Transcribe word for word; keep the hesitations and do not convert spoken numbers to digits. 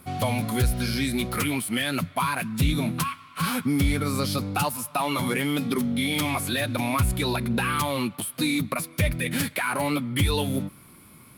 Том квесты жизни, Крым, смена парадигм. Мир зашатался, стал на время другим, а следом маски, локдаун, пустые проспекты, корона била в